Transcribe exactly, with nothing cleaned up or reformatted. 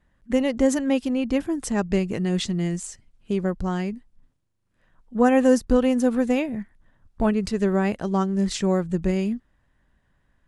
"Then it doesn't make any difference how big an ocean is," he replied. "What are those buildings over there?" pointing to the right along the shore of the bay.